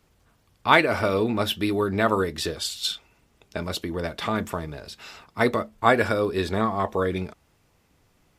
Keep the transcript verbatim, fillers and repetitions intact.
Idaho must be where never exists. That must be where that time frame is. Idaho is now operating